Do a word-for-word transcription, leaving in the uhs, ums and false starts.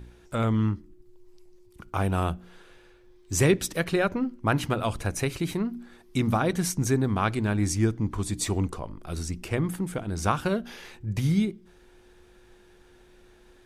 ähm, einer selbsterklärten, manchmal auch tatsächlichen, im weitesten Sinne marginalisierten Position kommen. Also sie kämpfen für eine Sache, die